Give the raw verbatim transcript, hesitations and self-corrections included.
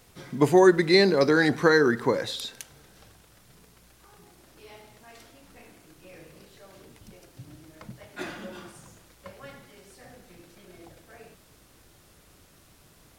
Before we begin, are there any prayer requests? Yeah, I keep thinking of Gary. His shoulder's shaking. They went to surgery and they're afraid.